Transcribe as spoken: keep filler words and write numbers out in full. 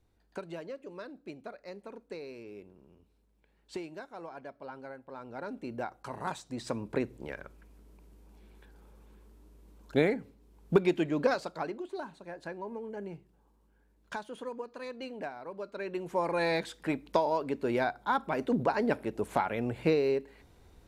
Kerjanya cuman pinter entertain. Sehingga kalau ada pelanggaran-pelanggaran tidak keras disempritnya. Oke, begitu juga sekaligus lah saya ngomong dah nih. Kasus robot trading dah, robot trading forex, kripto gitu ya. Apa itu banyak gitu, Fahrenheit.